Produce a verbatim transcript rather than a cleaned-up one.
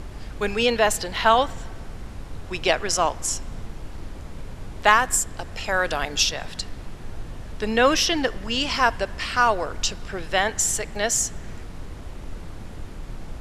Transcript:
When we invest in health, we get results. That's a paradigm shift. The notion that we have the power to prevent sickness